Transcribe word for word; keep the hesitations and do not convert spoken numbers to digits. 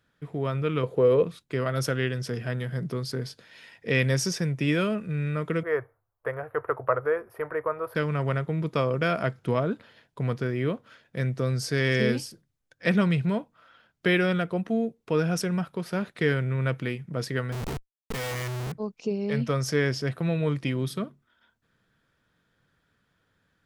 jugando los juegos que van a salir en seis años. Entonces, en ese sentido, no creo que tengas que preocuparte siempre y cuando sea una buena computadora actual, como te digo. Sí. Entonces, es lo mismo, pero en la compu podés hacer más cosas que en una Play, básicamente. Ok. Entonces, es como multiuso.